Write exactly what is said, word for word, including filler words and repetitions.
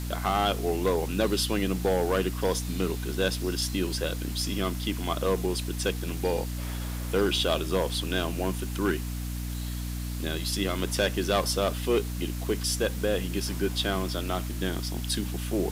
the high or low. I'm never swinging the ball right across the middle because that's where the steals happen. You see how I'm keeping my elbows protecting the ball. Third shot is off, so now I'm one for three. Now you see how I'm attacking his outside foot, get a quick step back, he gets a good challenge, I knock it down, so I'm two for four.